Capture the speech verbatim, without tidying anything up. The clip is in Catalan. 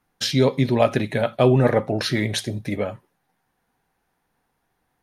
Una atracció idolàtrica a una repulsió instintiva.